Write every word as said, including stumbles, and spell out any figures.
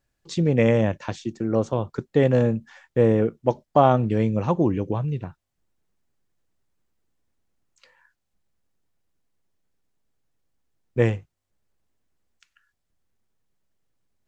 호치민에 다시 들러서 그때는 예, 먹방 여행을 하고 오려고 합니다. 네.